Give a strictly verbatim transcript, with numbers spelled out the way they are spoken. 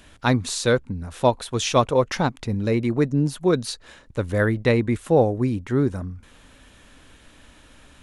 I'm certain a fox was shot or trapped in Lady Widden's woods the very day before we drew them.